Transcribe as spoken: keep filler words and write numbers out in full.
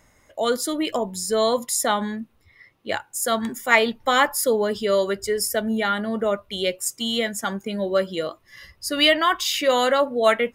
Also, we observed some, yeah, some file paths over here, which is some yano dot t x t and something over here. So we are not sure of what it